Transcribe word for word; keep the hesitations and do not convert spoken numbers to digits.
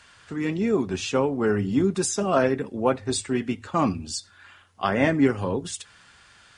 History and You, the show where you decide what history becomes. I am your host,